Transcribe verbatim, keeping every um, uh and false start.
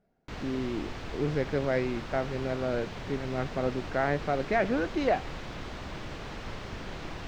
E o Zeca vai tá vendo ela tirando as malas do carro e fala, que ajuda, tia?